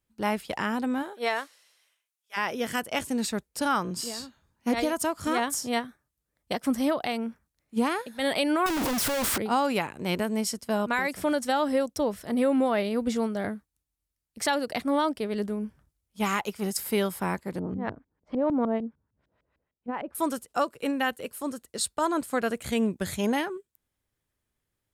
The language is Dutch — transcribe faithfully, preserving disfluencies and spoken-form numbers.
blijf je ademen. Ja. Ja, je gaat echt in een soort trance. Ja. Heb ja, je dat ook gehad? Ja, ja. ja, ik vond het heel eng. Ja? Ik ben een enorme control freak. Oh ja, nee, dan is het wel... Maar pittig. Ik vond het wel heel tof en heel mooi, heel bijzonder. Ik zou het ook echt nog wel een keer willen doen. Ja, ik wil het veel vaker doen. Ja, heel mooi. Ja, ik vond het ook inderdaad... Ik vond het spannend voordat ik ging beginnen.